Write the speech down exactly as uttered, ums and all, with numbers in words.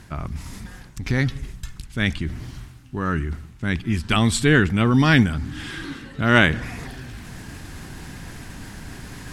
Um, okay? Thank you. Where are you? Thank you. He's downstairs. Never mind then. All right.